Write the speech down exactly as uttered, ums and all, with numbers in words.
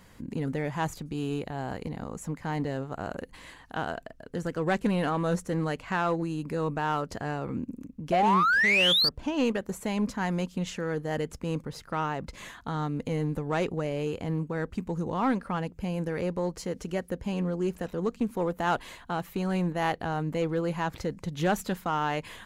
You know, there has to be, uh, you know, some kind of, uh, uh, there's like a reckoning almost in like how we go about um, getting care for pain, but at the same time making sure that it's being prescribed um, in the right way, and where people who are in chronic pain, they're able to, to get the pain relief that they're looking for without uh, feeling that um, they really have to, to justify